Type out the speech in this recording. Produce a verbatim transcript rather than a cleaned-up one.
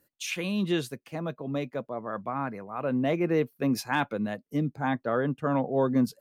changes the chemical makeup of our body. A lot of negative things happen that impact our internal organs